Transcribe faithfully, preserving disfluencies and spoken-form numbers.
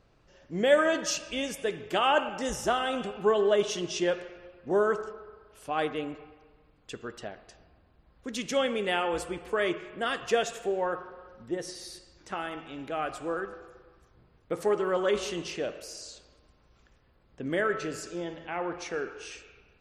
Marriage is the God-designed relationship worth fighting to protect. Would you join me now as we pray not just for this time in God's Word, but for the relationships, the marriages in our church,